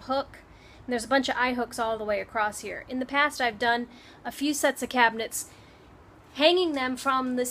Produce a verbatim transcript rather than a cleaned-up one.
hook. And there's a bunch of eye hooks all the way across here. In the past, I've done a few sets of cabinets, hanging them from the